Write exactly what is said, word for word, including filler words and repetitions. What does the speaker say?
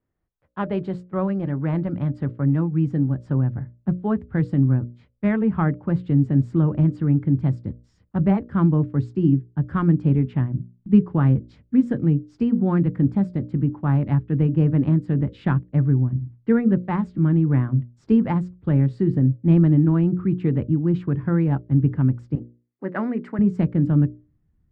Are they just throwing in a random answer for no reason whatsoever? A fourth person wrote, fairly hard questions and slow answering contestants. A bad combo for Steve, a commentator chimed. Be quiet. Recently, Steve warned a contestant to be quiet after they gave an answer that shocked everyone. During the Fast Money round, Steve asked player Susan, name an annoying creature that you wish would hurry up and become extinct. With only twenty seconds on the